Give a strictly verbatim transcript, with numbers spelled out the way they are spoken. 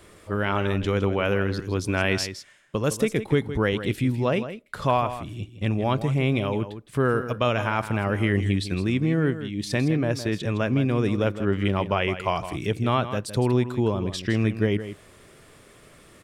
around and enjoy the weather. It was, it was nice. But let's take a quick break. If you like coffee and want to hang out for about a half an hour here in Houston, leave me a review, send me a message, and let me know that you left a review, and I'll buy you coffee. If not, that's totally cool. I'm extremely grateful.